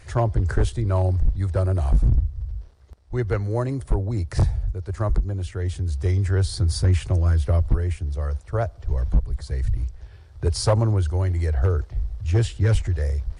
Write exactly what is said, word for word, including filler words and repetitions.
Trump and Kristi Noem, you've done enough. We've been warning for weeks that the Trump administration's dangerous, sensationalized operations are a threat to our public safety, that someone was going to get hurt. Just yesterday,